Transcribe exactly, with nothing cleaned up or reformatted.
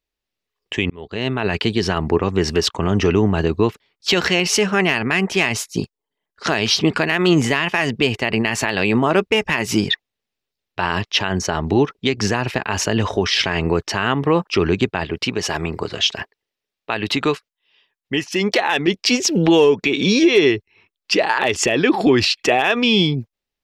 تو این موقع ملکه زنبورا وزوز کنان جلو اومد و گفت چه خرس هنرمندی هستی. خواهش میکنم این ظرف از بهترین عسلای ما رو بپذیر. بعد چند زنبور یک ظرف عسل خوش رنگ و طعم رو جلوی بلوطی به زمین گذاشتن. بلوطی گفت مثل این که همه چیز واقعیه. چه عسل خوش طعمی.